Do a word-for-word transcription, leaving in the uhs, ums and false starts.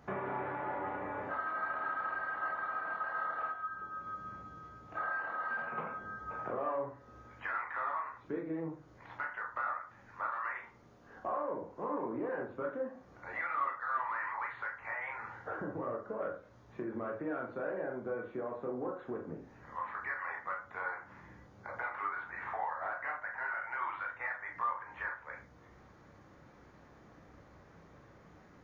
Hello? John Carlin? Speaking. Inspector Barrett. Remember me? Oh, oh, yeah, Inspector. Uh, you know a girl named Lisa Kane? Well, of course. She's my fiancée, and uh, she also works with me. Well, forgive me, but uh, I've been through this before. I've got the kind of news that can't be broken gently.